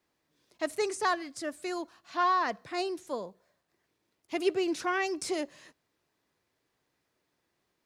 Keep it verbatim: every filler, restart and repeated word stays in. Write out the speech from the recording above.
Have things started to feel hard, painful? Have you been trying to